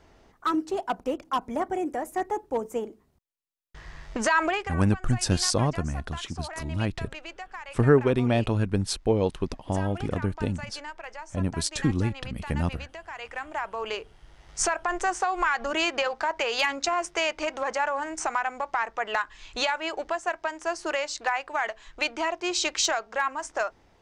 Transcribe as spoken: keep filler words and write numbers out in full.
आमचे अपडेट आपल्यापर्यंत सतत पोहोचेल. When the princess saw the mantle, she was delighted, for her wedding mantle had been spoilt with all the other things, and it was too late to make another. Sarpanch सौ माधुरी देवकाते यांच्या हस्ते येथे ध्वजारोहण समारंभ पार पडला. यावेळी उपसरपंच सुरेश गायकवाड, विद्यार्थी, शिक्षक, ग्रामस्थ